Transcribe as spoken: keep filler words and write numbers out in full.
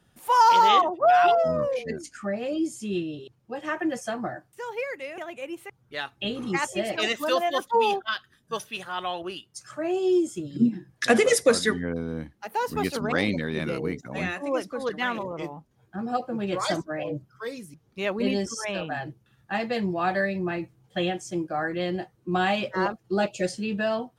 Fall! Wow. It's crazy. What happened to summer? Still here, dude. Like eighty-six. Yeah. eighty-six. And it's still supposed to be hot. Supposed to be hot all week. It's crazy. I think it's supposed to. Gonna, I thought it's supposed get to some rain, rain near the end of the week. Don't yeah, we? I think it's supposed cool to it down rain. a little. It, I'm hoping we get some rain. Crazy. Yeah, we it need is rain. So bad. I've been watering my plants and garden. My yeah. electricity bill